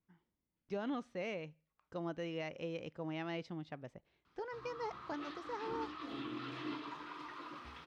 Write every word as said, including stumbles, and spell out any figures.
Yo no sé, como te diga, eh, como ella me ha dicho muchas veces. ¿Tú no entiendes? Cuando tú seas